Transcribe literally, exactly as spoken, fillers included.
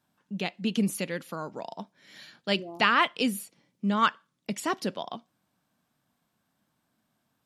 get be considered for a role. Like yeah. that is not acceptable.